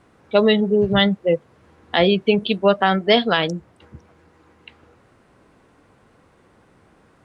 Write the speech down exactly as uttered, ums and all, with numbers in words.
Que é o mesmo do Minecraft. Aí tem que botar underline.